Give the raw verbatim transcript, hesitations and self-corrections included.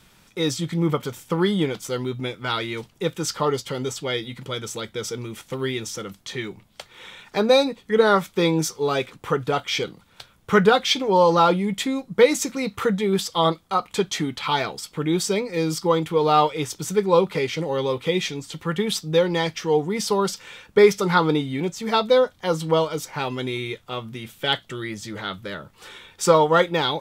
is you can move up to three units their movement value. If this card is turned this way, you can play this like this and move three instead of two. And then you're going to have things like production. Production will allow you to basically produce on up to two tiles. Producing is going to allow a specific location or locations to produce their natural resource based on how many units you have there, as well as how many of the factories you have there. So right now,